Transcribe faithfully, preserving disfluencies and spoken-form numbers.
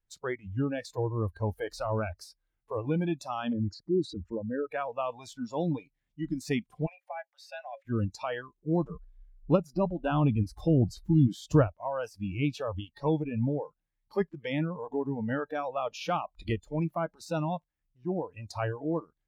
spray to your next order of Cofix R X. For a limited time and exclusive for America Out Loud listeners only, you can save twenty-five percent off your entire order. Let's double down against colds, flus, strep, R S V, H R V, COVID, and more. Click the banner or go to America Out Loud shop to get twenty-five percent off your entire order.